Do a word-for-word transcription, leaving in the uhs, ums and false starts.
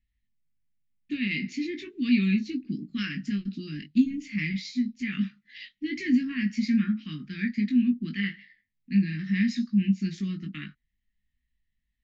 对，其实中国有一句古话叫做"因材施教"，我觉得这句话其实蛮好的，而且中国古代那个好像是孔子说的吧，